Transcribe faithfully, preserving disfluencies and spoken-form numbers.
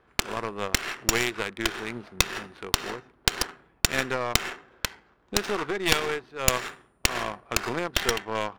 a lot of the ways I do things and, and so forth. And uh, this little video is uh, uh, a glimpse of uh,